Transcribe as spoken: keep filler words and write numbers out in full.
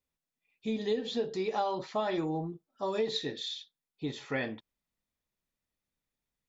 He lives at the Al Fayoum oasis, his friend.